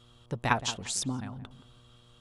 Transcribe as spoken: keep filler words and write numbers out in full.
The bachelor smiled.